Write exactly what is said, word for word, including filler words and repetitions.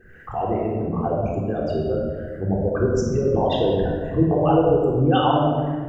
gerade eben in einer halben Stunde erzählt hat, wo man verkürzt hier darstellen kann. Die kommen auch alle von mir an,